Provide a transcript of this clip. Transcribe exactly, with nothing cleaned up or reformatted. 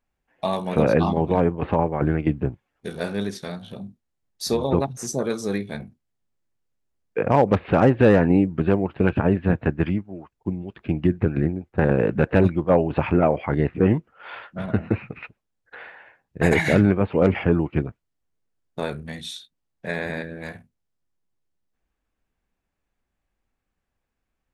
اه الموضوع صعب فالموضوع يعني. يبقى صعب علينا جدا. بيبقى غلس فعلا شوية. بس هو والله بالظبط. حاسسها رياضة ظريفة يعني. اه بس عايزه يعني زي ما قلت لك، عايزه تدريب وتكون متقن جدا، لان انت ده تلج بقى وزحلقه وحاجات، فاهم. آه. آه، اسالني بقى سؤال حلو كده. طيب ماشي. آه